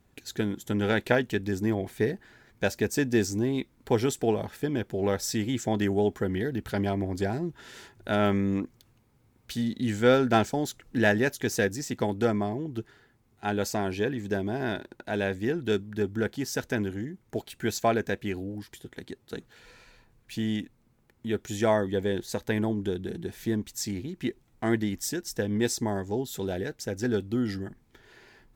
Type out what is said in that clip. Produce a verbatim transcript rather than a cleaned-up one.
c'est une, c'est une requête que Disney ont fait. Parce que, tu sais, Disney, pas juste pour leurs films, mais pour leurs séries, ils font des world premières, des premières mondiales. Euh, Puis ils veulent, dans le fond, la lettre, ce que ça dit, c'est qu'on demande à Los Angeles, évidemment, à la ville, de, de bloquer certaines rues pour qu'ils puissent faire le tapis rouge, puis tout le kit. T'sais. Puis il y a plusieurs, il y avait un certain nombre de, de, de films puis de séries, puis un des titres, c'était Miss Marvel sur la lettre, puis ça disait le deux juin.